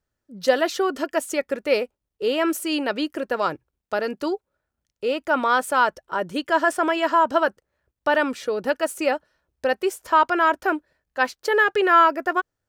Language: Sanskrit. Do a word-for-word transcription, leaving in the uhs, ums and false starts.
जलशोधकस्य कृते ए एम् सी नवीकृतवान्, परन्तु एकमासात् अधिकः समयः अभवत्, परं शोधकस्य प्रतिस्थापनार्थं कश्चन अपि न आगतवान्।